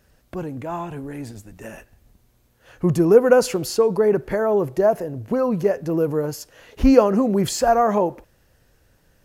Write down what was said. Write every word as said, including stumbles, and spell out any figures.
but in God who raises the dead, who delivered us from so great a peril of death and will yet deliver us, he on whom we've set our hope.